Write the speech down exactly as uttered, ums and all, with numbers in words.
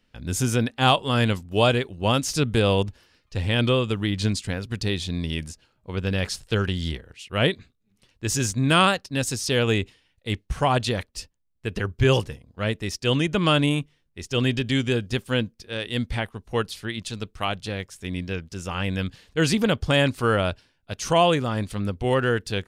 And this is an outline of what it wants to build to handle the region's transportation needs over the next thirty years, right? This is not necessarily a project that they're building, right? They still need the money. They still need to do the different uh, impact reports for each of the projects. They need to design them. There's even a plan for a, a trolley line from the border to